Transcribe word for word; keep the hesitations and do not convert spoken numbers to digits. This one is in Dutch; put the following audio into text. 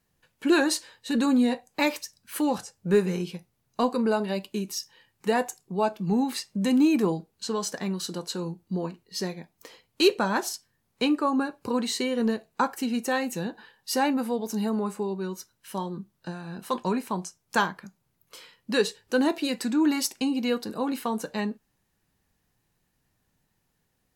Plus, ze doen je echt voortbewegen. Ook een belangrijk iets. That what moves the needle, zoals de Engelsen dat zo mooi zeggen. I P A's, inkomen producerende activiteiten, zijn bijvoorbeeld een heel mooi voorbeeld van, uh, van olifanttaken. Dus, dan heb je je to-do list ingedeeld in olifanten en